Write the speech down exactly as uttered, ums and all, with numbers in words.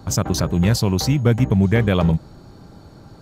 satu-satunya solusi bagi pemuda dalam mem